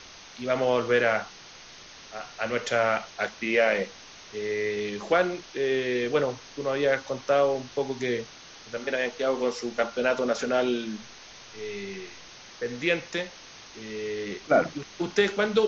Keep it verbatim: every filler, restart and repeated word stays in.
y vamos a volver a, a, a nuestras actividades. Eh, Juan, eh, bueno, tú nos habías contado un poco que, que también habían quedado con su campeonato nacional eh, pendiente. Eh, claro. ¿Ustedes cuándo,